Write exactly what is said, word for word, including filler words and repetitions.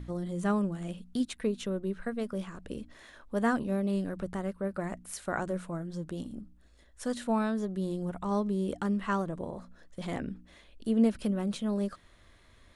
in his own way, each creature would be perfectly happy, without yearning or pathetic regrets for other forms of being. Such forms of being would all be unpalatable to him, even if conventionally